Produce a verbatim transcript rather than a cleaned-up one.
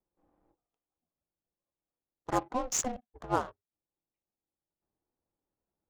Рапунцель два.